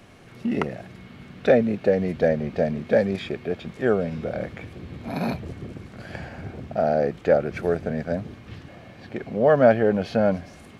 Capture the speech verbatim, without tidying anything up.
Yeah. Tiny, tiny, tiny, tiny, tiny shit. That's an earring back. I doubt it's worth anything. It's getting warm out here in the sun.